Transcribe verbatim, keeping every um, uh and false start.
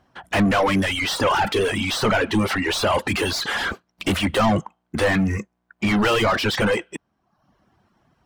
and knowing that you still have to, you still got to do it for yourself, because if you don't, then you really are just going to